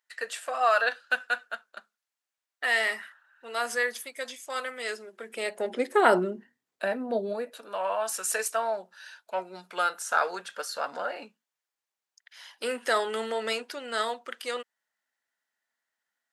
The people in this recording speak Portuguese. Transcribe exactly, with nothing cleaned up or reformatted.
Fica de fora. É, o lazer fica de fora mesmo, porque é complicado. É muito, nossa. Vocês estão com algum plano de saúde para sua mãe? Então, no momento não, porque eu